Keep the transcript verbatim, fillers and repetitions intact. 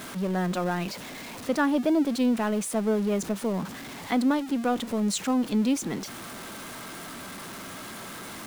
he learned aright, that I had been in the Doon Valley several years before, and might be brought upon strong inducement